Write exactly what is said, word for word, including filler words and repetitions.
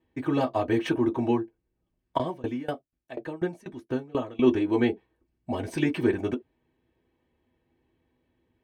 ക്കുള്ള അപേക്ഷ കൊടുക്കുമ്പോൾ ആ വലിയ അക്കൗണ്ടൻസി പുസ്തകങ്ങളാണല്ലോ ദൈവമേ മനസ്സിലേക്ക് വരുന്നത്.